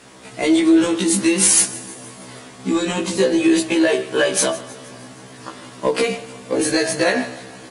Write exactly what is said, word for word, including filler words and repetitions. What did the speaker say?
And you will notice this. You will notice that the U S B light lights up. Okay, once that's done,